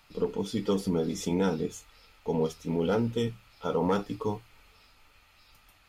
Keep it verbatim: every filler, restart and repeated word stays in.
Propósitos medicinales como estimulante, aromático.